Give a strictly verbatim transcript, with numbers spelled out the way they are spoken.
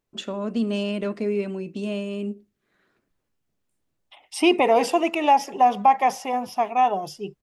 mucho dinero, que vive muy bien. Sí, pero eso de que las, las vacas sean sagradas y